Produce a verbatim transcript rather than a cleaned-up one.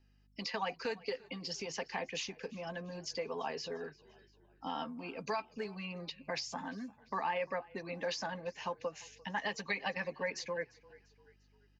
until I could get in to see a psychiatrist, she put me on a mood stabilizer. Um, we abruptly weaned our son, or I abruptly weaned our son with help of, and that's a great, I have a great story.